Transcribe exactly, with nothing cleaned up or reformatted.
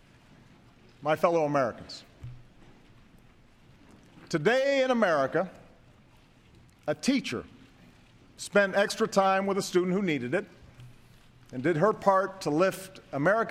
My fellow Americans, today in America, a teacher spent extra time with a student who needed it and did her part to lift American